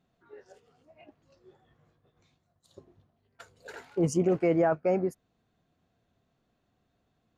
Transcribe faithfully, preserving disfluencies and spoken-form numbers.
easy to carry, आप कहीं भी